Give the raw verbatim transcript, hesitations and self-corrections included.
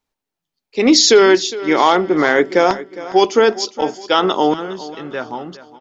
Can you search The Armed America: Portraits of Gun Owners in Their Homes?